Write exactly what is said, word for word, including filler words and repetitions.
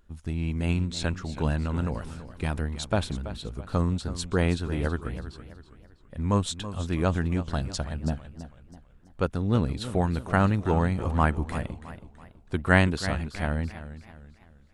of the main central glen on the north, gathering specimens of the cones and sprays of the evergreens, and most of the other new plants I had met. But the lilies formed the crowning glory of my bouquet, the grandest I had carried,